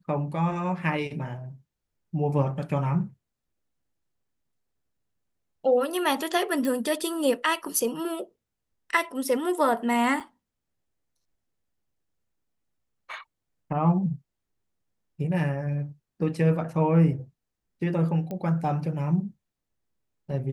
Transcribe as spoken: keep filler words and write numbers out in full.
không có hay mà mua vợt nó cho lắm. Ủa nhưng mà tôi thấy bình thường chơi chuyên nghiệp ai cũng sẽ mua ai cũng sẽ mua vợt mà. Không, ý là tôi chơi vậy thôi chứ tôi không có quan tâm cho lắm, tại vì